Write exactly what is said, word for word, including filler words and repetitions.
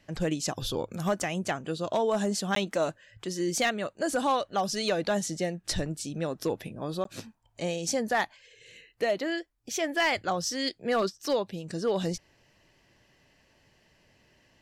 推理小说，然后讲一讲就说哦我很喜欢一个就是现在没有，那时候老师有一段时间成绩没有作品，我就说诶现在对就是现在老师没有作品，可是我很